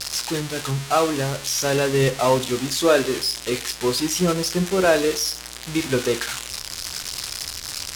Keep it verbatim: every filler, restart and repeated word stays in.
Cuenta con aula, sala de audiovisuales, exposiciones temporales, biblioteca.